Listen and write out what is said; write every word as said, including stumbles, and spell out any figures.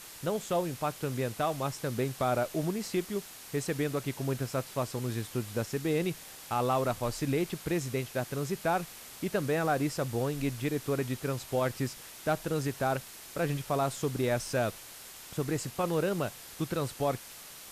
não só o impacto ambiental, mas também para o município, recebendo aqui com muita satisfação nos estúdios da C B N a Laura Rossi Leite, presidente da Transitar, e também a Larissa Boing, diretora de transportes da Transitar, para a gente falar sobre, essa, sobre esse panorama do transporte